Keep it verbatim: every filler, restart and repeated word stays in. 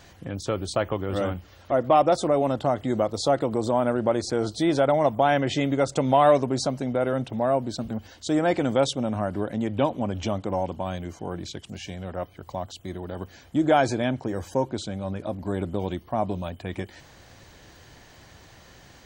And so the cycle goes right. on. All right, Bob, that's what I want to talk to you about. The cycle goes on. Everybody says, geez, I don't want to buy a machine because tomorrow there'll be something better and tomorrow will be something. So you make an investment in hardware and you don't want to junk it all to buy a new four eighty-six machine or to up your clock speed or whatever. You guys at Amclea are focusing on the upgradability problem, I take it.